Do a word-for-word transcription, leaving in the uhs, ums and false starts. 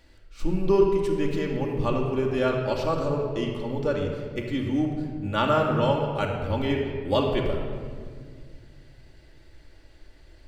সুন্দর কিছু দেখে মন ভালো করে দেওয়ার অসাধারণ এই ক্ষমতারই একটি রূপ নানান রং আর ঢঙের ওয়ালপেপার।